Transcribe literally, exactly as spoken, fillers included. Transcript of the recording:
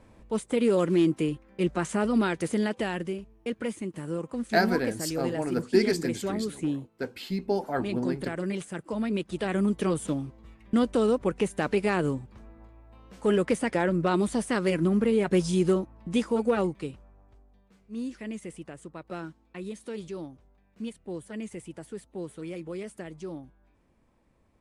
Posteriormente, el pasado martes en la tarde, el presentador confirmó que salió de la cirugía y ingresó a U C I. Me encontraron el sarcoma y me quitaron un trozo. No todo porque está pegado. Con lo que sacaron vamos a saber nombre y apellido, dijo Guauque. Mi hija necesita a su papá, ahí estoy yo. Mi esposa necesita a su esposo y ahí voy a estar yo.